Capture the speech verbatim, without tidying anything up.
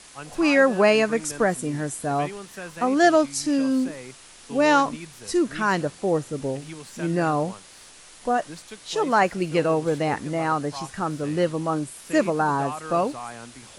queer way of expressing herself, a little too, well, too kind of forcible, you know. But she'll likely get over that now that she's come to live among civilized folks.